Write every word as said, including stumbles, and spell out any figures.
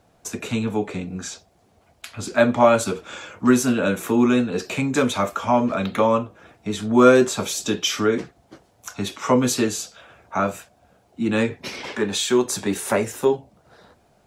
the King of all kings. As empires have risen and fallen, as kingdoms have come and gone, his words have stood true. His promises have, you know, been assured to be faithful.